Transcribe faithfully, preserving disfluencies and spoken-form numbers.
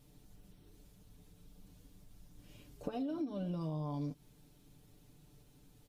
Quello non l'ho